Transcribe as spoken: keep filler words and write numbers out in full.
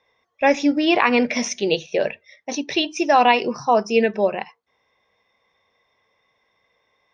Roedd hi wir angen cysgu neithiwr, felly pryd sydd orau i'w chodi yn y bore.